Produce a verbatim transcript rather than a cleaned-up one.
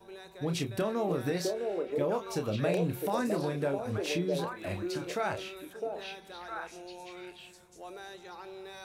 Once you've done all of this, go up to the main Finder window and choose Empty Trash.